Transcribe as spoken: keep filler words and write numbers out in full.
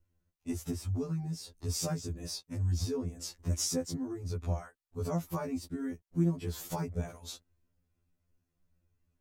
It's this willingness, decisiveness, and resilience that sets Marines apart. With our fighting spirit, we don't just fight battles.